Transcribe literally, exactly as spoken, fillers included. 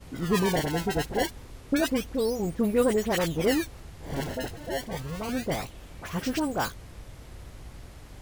이름을 말하면 되겠죠? 제가 보통 존경하는 사람들은 사람을 많은데 과수성가